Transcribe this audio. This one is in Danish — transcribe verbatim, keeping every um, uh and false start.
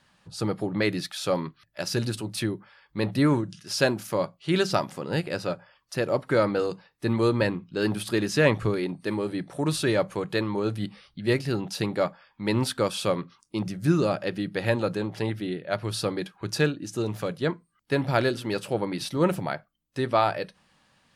som er problematisk, som er selvdestruktiv. Men det er jo sandt for hele samfundet, ikke? Altså, tage et opgør med den måde, man lavede industrialisering på, den måde, vi producerer på, den måde, vi i virkeligheden tænker mennesker som individer, at vi behandler den planet, vi er på, som et hotel i stedet for et hjem. Den parallel, som jeg tror var mest slående for mig, det var, at